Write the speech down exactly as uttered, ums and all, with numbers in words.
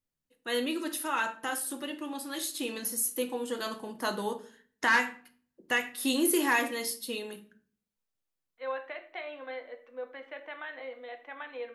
Mas, amigo, eu vou te falar, tá super em promoção na Steam. Não sei se tem como jogar no computador. Tá, tá quinze reais na Steam. Eu até tenho, mas meu P C é até maneiro, é até maneiro.